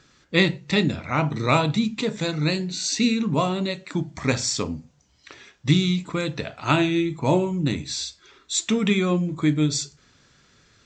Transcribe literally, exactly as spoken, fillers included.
et tenerab radice ferens silvane cupressum, dique de aequo omnes studium quibus